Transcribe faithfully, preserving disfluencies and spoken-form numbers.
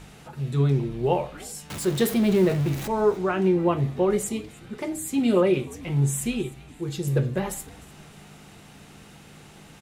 doing worse. So just imagine that before running one policy, you can simulate and see which is the best